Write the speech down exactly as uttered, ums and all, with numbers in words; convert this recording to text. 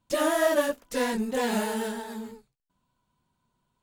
Dun up, dun dun.